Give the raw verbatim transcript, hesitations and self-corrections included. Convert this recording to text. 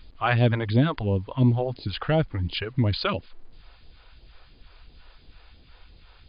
I have an example of Umholtz's craftsmanship myself.